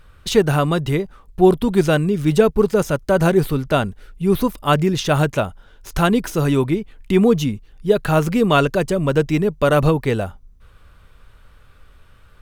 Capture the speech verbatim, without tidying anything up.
सतराशे दहा मध्ये पोर्तुगीजांनी विजापूरचा सत्ताधारी सुलतान युसूफ आदिल शाहचा स्थानिक सहयोगी टिमोजी या खाजगी मालकाच्या मदतीने पराभव केला.